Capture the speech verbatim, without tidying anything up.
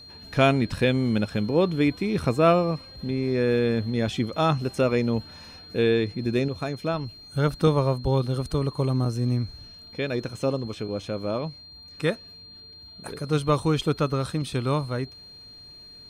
כאן איתכם מנחם ברוד, ואיתי חזר מהשבעה לצערנו ידידנו חיים פלם. ערב טוב הרב ברוד, ערב טוב לכל המאזינים. כן, היית חסר לנו בשבוע שעבר. כן. הקדוש ברוך הוא יש לו את הדרכים שלו, והיית